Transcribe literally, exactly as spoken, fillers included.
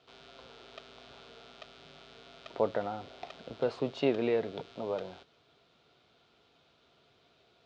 போட்டேனா இப்போ சுவிட்ச் இதுலேயே இருக்குது பாருங்கள்.